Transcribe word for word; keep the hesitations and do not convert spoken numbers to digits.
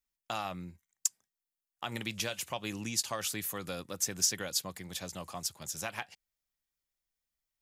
um, I'm going to be judged probably least harshly for the, let's say, the cigarette smoking, which has no consequences. That ha-